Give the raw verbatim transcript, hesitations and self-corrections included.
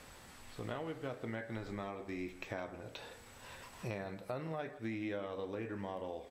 So now we've got the mechanism out of the cabinet, and unlike the, uh, the later model